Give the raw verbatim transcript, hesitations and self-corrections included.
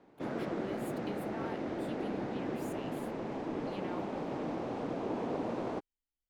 list is not keeping your readers safe, you know?